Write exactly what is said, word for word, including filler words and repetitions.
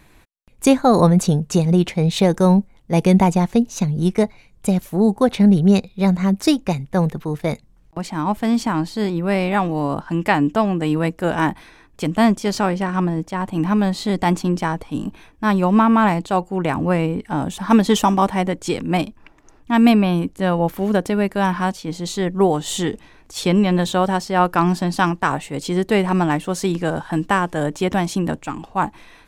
最后，我们请简立纯社工来跟大家分享一个在服务过程里面让他最感动的部分。我想要分享是一位让我很感动的一位个案，简单的介绍一下他们的家庭。他们是单亲家庭，那由妈妈来照顾两位，呃，他们是双胞胎的姐妹。那妹妹的我服务的这位个案，她其实是弱势。前年的时候，她是要刚升上大学，其实对他们来说是一个很大的阶段性的转换。